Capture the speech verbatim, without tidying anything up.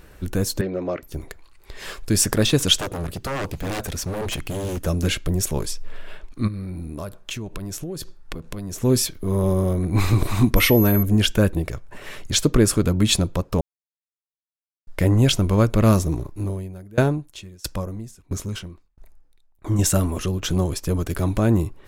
летает сюда именно маркетинг. То есть сокращается штат маркетолог, оператор, СММщик, и там дальше понеслось. А чего понеслось? Понеслось, э, пошел, наверное, внештатников. И что происходит обычно потом? Конечно, бывает по-разному, но иногда через пару месяцев мы слышим не самые уже лучшие новости об этой компании,